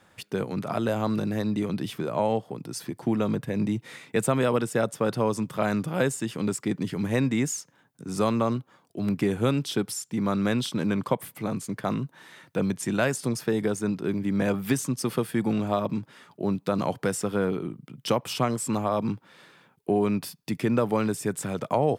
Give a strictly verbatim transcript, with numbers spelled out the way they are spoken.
und alle haben ein Handy und ich will auch und ist viel cooler mit Handy. Jetzt haben wir aber das Jahr zweitausenddreiunddreißig und es geht nicht um Handys, sondern um Gehirnchips, die man Menschen in den Kopf pflanzen kann, damit sie leistungsfähiger sind, irgendwie mehr Wissen zur Verfügung haben und dann auch bessere Jobchancen haben. Und die Kinder wollen es jetzt halt auch.